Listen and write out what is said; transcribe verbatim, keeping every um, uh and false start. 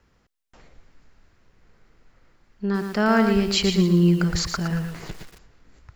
наталья черниговская